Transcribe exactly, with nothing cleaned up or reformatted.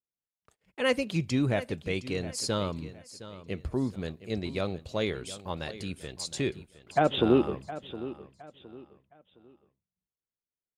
And I think you do have to bake in some improvement in the young players on that defense, too. Absolutely. Um, Absolutely. Absolutely. Absolutely.